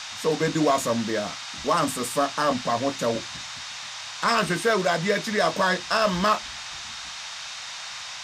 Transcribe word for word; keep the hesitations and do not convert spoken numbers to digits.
so be do wasam dia once sa ampa ho chewo an hwehwe urade akiri akwan amma